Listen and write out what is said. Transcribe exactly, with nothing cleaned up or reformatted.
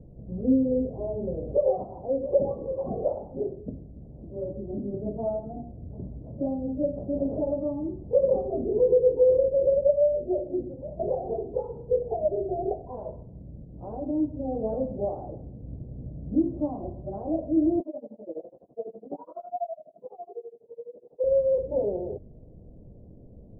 really angry. Breaking into his apartment, playing tricks with his telephone. Well, I was going to the police and the agent, and I was just to pay him out. I don't care what it was. You promised when I let you move in here that you were careful.